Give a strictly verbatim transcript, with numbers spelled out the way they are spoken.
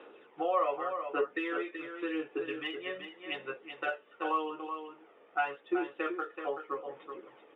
Moreover, the theory considers the dominion and the Thessalonians as two separate cultural entities.